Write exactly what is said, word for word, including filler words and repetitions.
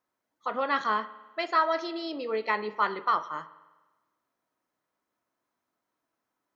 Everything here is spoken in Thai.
ขอโทษนะคะไม่ทราบว่าที่นี่มีบริการรีฟันหรือเปล่าคะ